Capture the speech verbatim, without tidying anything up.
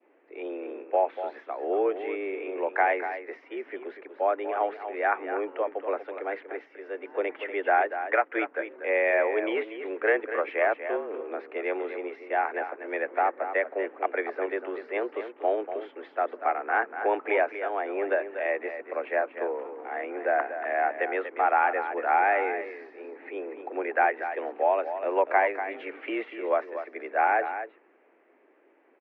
em postos de saúde, em locais específicos que podem auxiliar muito a população que mais precisa de conectividade gratuita. É o início de um grande projeto. Nós queremos iniciar nessa primeira etapa até com a previsão de duzentos pontos no estado do Paraná, com ampliação ainda é, desse projeto ainda é, até mesmo para áreas rurais, enfim, comunidades quilombolas, locais de difícil acessibilidade.